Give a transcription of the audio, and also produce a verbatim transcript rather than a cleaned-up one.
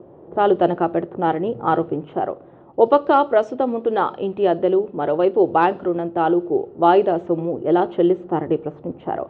చాలు తనఖా పెడుతున్నారని ఆరోపించారు. ఓ పక్క ప్రస్తుతం ఉంటున్న ఇంటి అద్దెలు, మరోవైపు బ్యాంక్ రుణం తాలూకు వాయిదా సొమ్ము ఎలా చెల్లిస్తారని ప్రశ్నించారు.